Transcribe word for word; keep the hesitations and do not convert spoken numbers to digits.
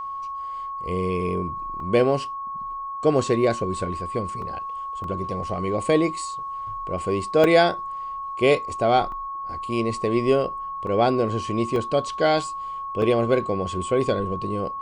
Eh, vemos cómo sería su visualización final. Por ejemplo, aquí tenemos a un amigo Félix, profe de historia, que estaba aquí en este vídeo probando en sus inicios Touchcast. Podríamos ver cómo se visualiza. Ahora mismo tengo